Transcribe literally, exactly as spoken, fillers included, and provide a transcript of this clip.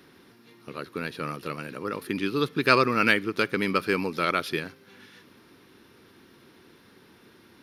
el vaig conèixer d'una altra manera. Bueno, fins i tot explicaven una anècdota que a mi em va fer molta gràcia,